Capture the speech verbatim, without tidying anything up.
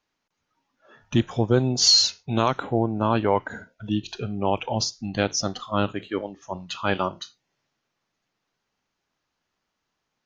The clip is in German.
Die Provinz Nakhon Nayok liegt im Nordosten der Zentralregion von Thailand.